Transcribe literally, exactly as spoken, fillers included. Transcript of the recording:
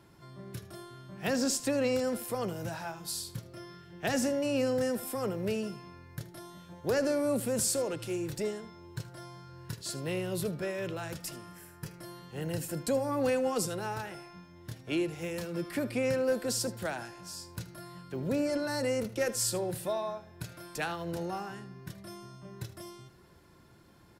As I stood in front of the house, as I kneeled in front of me, where the roof had sort of caved in, some nails were bared like teeth. And if the doorway was an eye, it held a crooked look of surprise that we had let it get so far down the line.